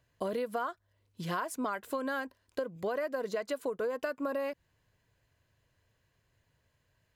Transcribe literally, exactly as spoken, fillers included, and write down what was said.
अरे व्वा! ह्या स्मार्टफोनांत तर बऱ्या दर्ज्याचे फोटो येतात मरे.